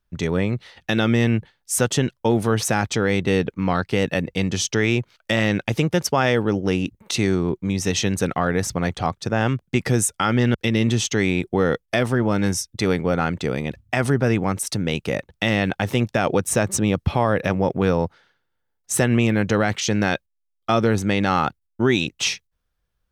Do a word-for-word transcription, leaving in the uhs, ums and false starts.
doing. And I'm in such an oversaturated market and industry. And I think that's why I relate to musicians and artists when I talk to them, because I'm in an industry where everyone is doing what I'm doing and everybody wants to make it. And I think that what sets me apart and what will send me in a direction that others may not reach